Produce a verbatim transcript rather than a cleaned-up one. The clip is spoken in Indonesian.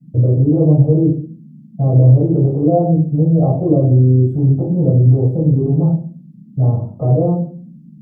Seperti dia Bang Heri, nah Bang Heri kebetulan ini aku lagi suntuk nih, lagi bosan di rumah. Nah kadang